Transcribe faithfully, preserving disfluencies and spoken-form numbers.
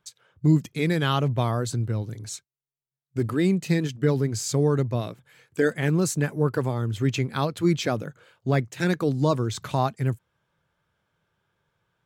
moved in and out of bars and buildings. The green-tinged buildings soared above, their endless network of arms reaching out to each other like tentacled lovers caught in a